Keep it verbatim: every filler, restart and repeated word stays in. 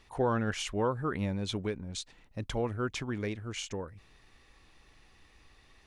Coroner swore her in as a witness and told her to relate her story.